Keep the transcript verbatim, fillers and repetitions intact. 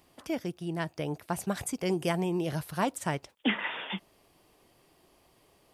Der Regina Denk, was macht sie denn gerne in ihrer Freizeit?